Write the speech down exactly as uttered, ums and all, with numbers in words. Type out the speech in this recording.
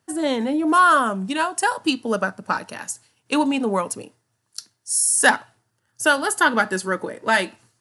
cousin and your mom, you know, tell people about the podcast. It would mean the world to me. So, so let's talk about this real quick. Like,